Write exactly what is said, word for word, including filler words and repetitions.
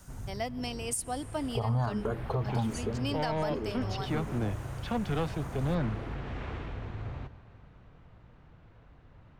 ನೆಲದ ಮೇಲೆ ಸ್ವಲ್ಪ ನೀರನ್ನು ಕಂಡು ಅದು ಫ್ರಿಡ್ಜ್ನಿಂದ ಬಂತೇನೋ. 솔직히요? 네. 처음 들었을 때는